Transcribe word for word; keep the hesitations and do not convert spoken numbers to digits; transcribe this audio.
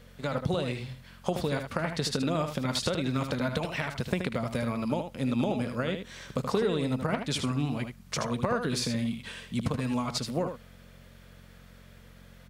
I gotta play. Hopefully I've practiced enough and I've studied enough that I don't have to think about that on the mo in the moment, right? But clearly in the practice room, like Charlie Parker is saying, you, you put in lots of work.